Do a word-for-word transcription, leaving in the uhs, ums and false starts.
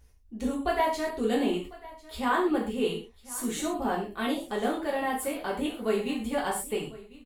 ध्रुपदाच्या तुलनेत ख्यालमध्ये सुशोभन आणि अलंकरणाचे अधिक वैविध्य असते.